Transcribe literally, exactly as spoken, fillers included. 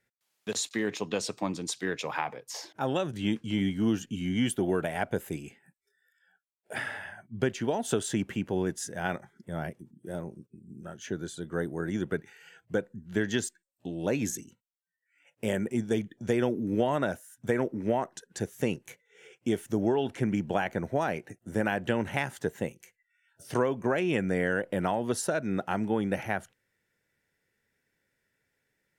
the spiritual disciplines and spiritual habits. I love you, you use, you use the word apathy, but you also see people, it's, I don't, you know, I, I don't, I'm not sure this is a great word either, but, but they're just lazy and they, they don't want to, they don't want to think. If the world can be black and white, then I don't have to think. Throw gray in there and all of a sudden I'm going to have